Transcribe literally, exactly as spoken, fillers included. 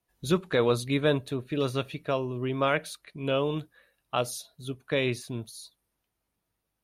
Zupke was given to philosophical remarks known as Zupkeisms.